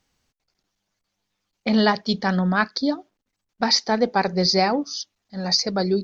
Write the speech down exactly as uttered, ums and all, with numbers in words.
En la Titanomàquia va estar de part de Zeus en la seva lluita